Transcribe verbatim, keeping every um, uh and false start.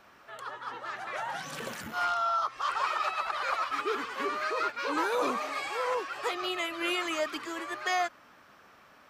No! I mean, I really had to go to the bathroom.